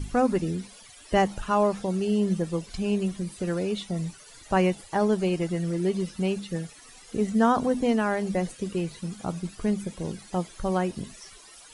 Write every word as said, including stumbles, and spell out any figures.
Probity, that powerful means of obtaining consideration by its elevated and religious nature, is not within our investigation of the principles of politeness.